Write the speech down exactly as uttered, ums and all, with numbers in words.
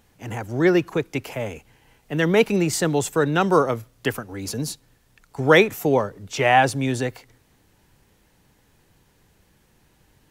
and have really quick decay. And they're making these cymbals for a number of different reasons. Great for jazz music,